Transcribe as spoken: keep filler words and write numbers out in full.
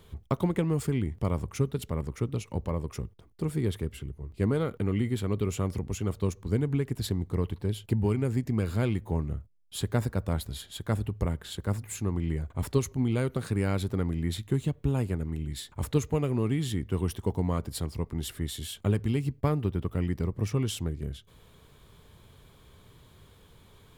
Ακόμα και αν με ωφελεί. Παραδοξότητα της παραδοξότητας, ο παραδοξότητα. Τροφή για σκέψη λοιπόν. Για μένα, εν ολίγης, ανώτερος άνθρωπος είναι αυτός που δεν εμπλέκεται σε μικρότητες και μπορεί να δει τη μεγάλη εικόνα. Σε κάθε κατάσταση, σε κάθε του πράξη, σε κάθε του συνομιλία. Αυτός που μιλάει όταν χρειάζεται να μιλήσει και όχι απλά για να μιλήσει. Αυτός που αναγνωρίζει το εγωιστικό κομμάτι της ανθρώπινης φύσης, αλλά επιλέγει πάντοτε το καλύτερο προς όλες τις μεριές.